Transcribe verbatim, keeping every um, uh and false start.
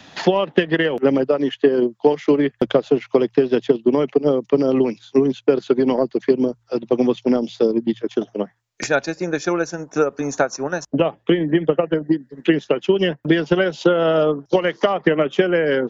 foarte greu. Le mai dat niște coșuri ca să-și colecteze acest gunoi până, până luni. Luni sper să vină o altă firmă, după cum vă spuneam, să ridice acest gunoi. Și în acest timp deșeurile sunt prin stațiune? Da, prin, din păcate din, prin stațiune. Bineînțeles, colectate în acele